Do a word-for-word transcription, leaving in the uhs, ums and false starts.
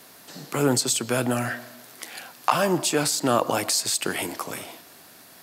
Brother and Sister Bednar, I'm just not like Sister Hinckley.